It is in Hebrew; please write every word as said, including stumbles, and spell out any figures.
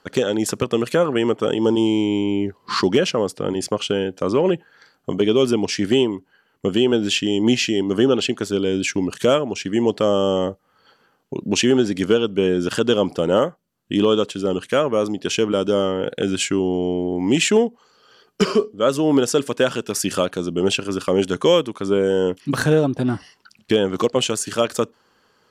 כן, אני אספר את המחקר, ואם אתה, אם אני שוגע שם, אז אני אשמח שתעזור לי. אבל בגדול זה מושיבים, מביאים איזושהי מישהי, מביאים אנשים כזה לאיזשהו מחקר, מושיבים אותה, מושיבים איזו גברת באיזה חדר המתנה, היא לא יודעת שזה המחקר, ואז מתיישב לידה איזשהו מישהו, ואז הוא מנסה לפתח את השיחה כזה, במשך איזה חמש דקות, הוא כזה... בחדר המתנה. כן, וכל פעם שהשיחה קצת